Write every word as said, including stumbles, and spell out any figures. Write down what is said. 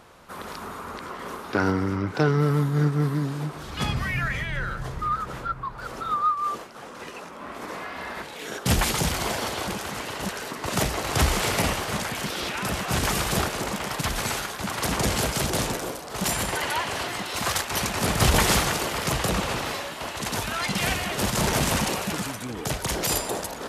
Dun, dun.